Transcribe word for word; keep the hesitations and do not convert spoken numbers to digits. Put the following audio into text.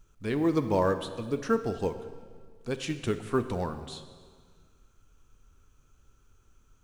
They were the barbs of the triple hook that she took for thorns.